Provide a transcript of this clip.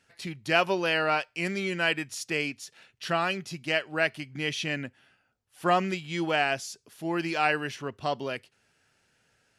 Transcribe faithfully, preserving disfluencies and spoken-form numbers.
to De Valera in the United States, trying to get recognition from the U S for the Irish Republic.